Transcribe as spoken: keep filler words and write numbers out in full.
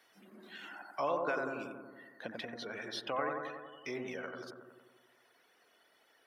Al Ghali contains a historic area.